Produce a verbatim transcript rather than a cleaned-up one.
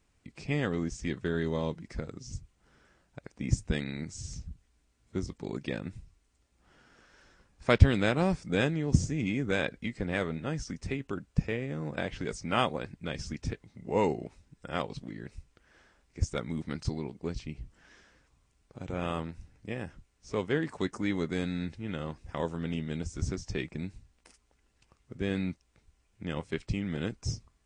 you can't really see it very well because I have these things visible again. If I turn that off, then you'll see that you can have a nicely tapered tail. Actually, that's not like nicely ta- Whoa, that was weird. I guess that movement's a little glitchy. But, um, yeah. So very quickly, within, you know, however many minutes this has taken, within, you know, fifteen minutes,